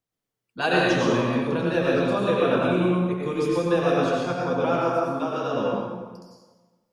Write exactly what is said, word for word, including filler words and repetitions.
La regione comprendeva il Colle Palatino e corrispondeva alla città quadrata fondata da Roma.